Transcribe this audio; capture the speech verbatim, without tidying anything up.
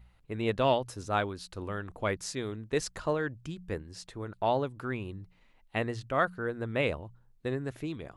In the adult, as I was to learn quite soon, this color deepens to an olive green and is darker in the male than in the female.